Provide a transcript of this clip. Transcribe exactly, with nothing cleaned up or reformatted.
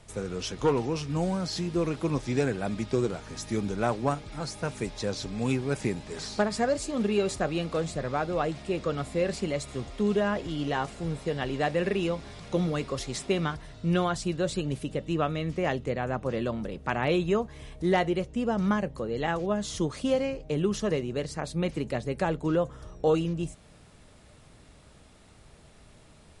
de los ecólogos no ha sido reconocida en el ámbito de la gestión del agua hasta fechas muy recientes. Para saber si un río está bien conservado hay que conocer si la estructura y la funcionalidad del río como ecosistema no ha sido significativamente alterada por el hombre. Para ello, la Directiva Marco del Agua sugiere el uso de diversas métricas de cálculo o índices